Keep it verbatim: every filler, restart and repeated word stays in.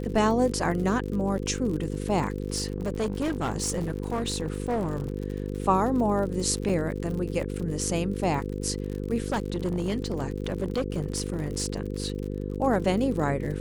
The ballads are not more true to the facts, but they give us, in a coarser form, far more of the spirit than we get from the same facts reflected in the intellect of a Dickens, for instance, or of any writer